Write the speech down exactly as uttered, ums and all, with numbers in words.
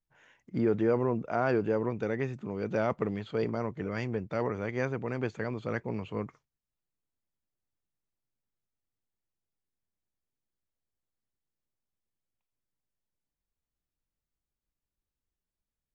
Y yo te iba a preguntar, ah, yo te iba a preguntar era que si tu novia te daba permiso ahí, mano, ¿qué le vas a inventar? Pero sabes que ella se pone a empezar cuando sales con nosotros.